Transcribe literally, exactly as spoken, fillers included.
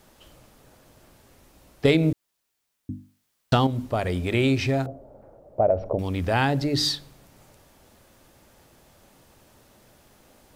Tempo para a igreja, para as comunidades.